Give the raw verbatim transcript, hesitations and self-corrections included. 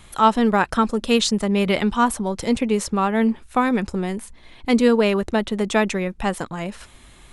often brought complications and made it impossible to introduce modern farm implements and do away with much of the drudgery of peasant life.